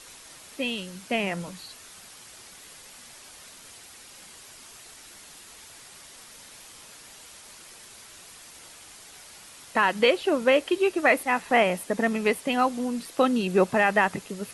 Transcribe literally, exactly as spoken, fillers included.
Sim, temos. Tá, deixa eu ver que dia que vai ser a festa, pra mim ver se tem algum disponível para a data que você